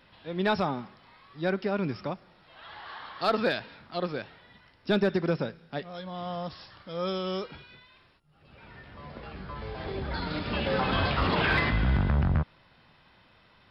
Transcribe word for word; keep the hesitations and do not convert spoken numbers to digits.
え、皆さんやる気あるんですか？あるぜ、あるぜ。ちゃんとやってください。はい。あります。うー。